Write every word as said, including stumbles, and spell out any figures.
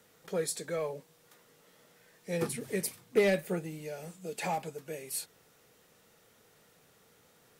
place to go, and it's it's bad for the uh, the top of the base.